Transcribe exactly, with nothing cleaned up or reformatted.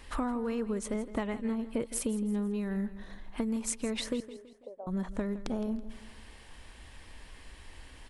Far away was it that at night it seemed no nearer, and they scarcely on the third day.